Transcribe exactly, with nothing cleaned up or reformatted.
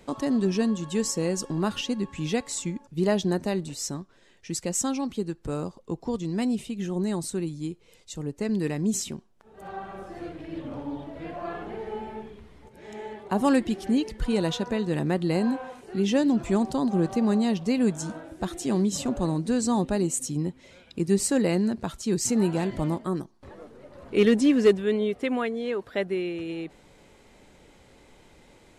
Une centaine de jeunes du diocèse ont marché depuis Jacques-Su, village natal du saint, jusqu'à Saint-Jean-Pied-de-Port au cours d'une magnifique journée ensoleillée sur le thème de la mission. Avant le pique-nique pris à la chapelle de la Madeleine, les jeunes ont pu entendre le témoignage d'Élodie, partie en mission pendant deux ans en Palestine, et de Solène, partie au Sénégal pendant un an. Élodie, vous êtes venue témoigner auprès des